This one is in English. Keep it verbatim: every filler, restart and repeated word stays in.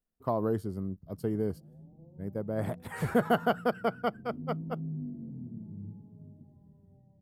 call racism. I'll tell you this, it ain't that bad.